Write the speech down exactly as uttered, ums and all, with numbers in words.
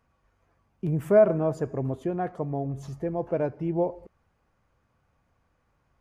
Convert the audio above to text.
Inferno se promociona como un sistema operativo